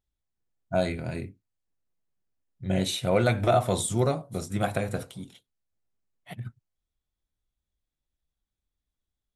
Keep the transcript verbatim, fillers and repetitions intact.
ايوه ايوه. ماشي، هقول لك بقى فزورة بس دي محتاجة تفكير.